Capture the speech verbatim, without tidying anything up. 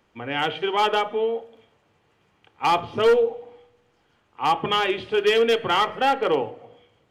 મને આશીર્વાદ આપો. આપ સૌ આપના ઈષ્ટદેવને પ્રાર્થના કરો